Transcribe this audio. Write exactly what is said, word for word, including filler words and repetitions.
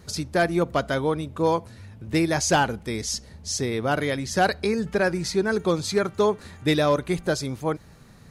Universitario Patagónico de las Artes. Se va a realizar el tradicional concierto de la Orquesta Sinfónica